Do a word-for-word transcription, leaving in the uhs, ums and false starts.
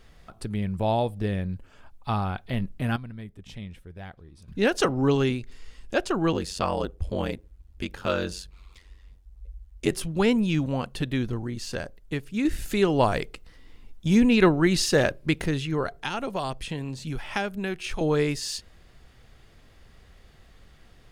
to be involved in, uh, and and I'm going to make the change for that reason. Yeah, that's a really that's a really solid point, because it's when you want to do the reset. If you feel like you need a reset because you are out of options, you have no choice,